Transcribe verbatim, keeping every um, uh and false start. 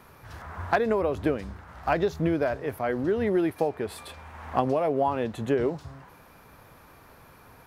I didn't know what I was doing. I just knew that if I really, really focused on what I wanted to do,